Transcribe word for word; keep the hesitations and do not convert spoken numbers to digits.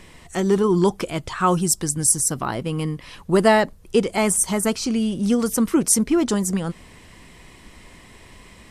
a little look at how his business is surviving and whether it has, has actually yielded some fruit. Simphiwe joins me on